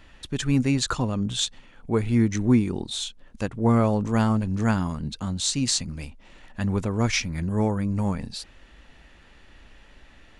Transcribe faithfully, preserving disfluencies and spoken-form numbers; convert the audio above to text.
Between these columns were huge wheels that whirled round and round unceasingly and with a rushing and roaring noise.